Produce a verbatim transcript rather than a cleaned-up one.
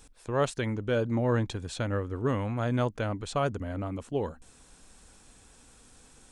Thrusting the bed more into the center of the room, I knelt down beside the man on the floor.